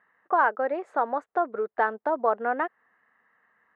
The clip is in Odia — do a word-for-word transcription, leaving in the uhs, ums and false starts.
ଆଗରେ ସମସ୍ତ ବୃତ୍ତାନ୍ତ ବର୍ଣ୍ଣନା